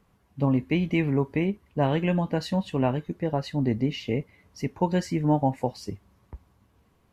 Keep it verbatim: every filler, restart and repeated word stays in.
Dans les pays développés, la réglementation sur la récupération des déchets s'est progressivement renforcée.